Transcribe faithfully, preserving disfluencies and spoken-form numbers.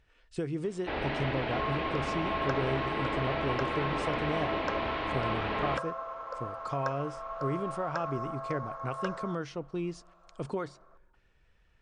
So if you visit akimbo dot net, you'll see a way that you can upload a thirty second ad for a nonprofit, for a cause, or even for a hobby that you care about. Nothing commercial, please. Of course,